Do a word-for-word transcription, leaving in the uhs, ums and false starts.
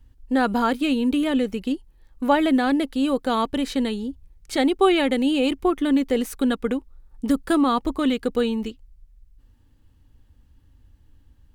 నా భార్య ఇండియాలో దిగి, వాళ్ళ నాన్నకి ఒక ఆపరేషన్ అయ్యి, చనిపోయాడని ఎయిర్పోర్ట్లోనే తెలుసుకున్నప్పుడు దుఃఖం ఆపుకోలేకపోయింది.